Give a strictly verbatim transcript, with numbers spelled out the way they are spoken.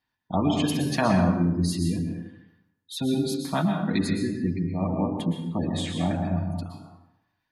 I was just in town earlier this year, so it is kind of crazy to think about what took place right after.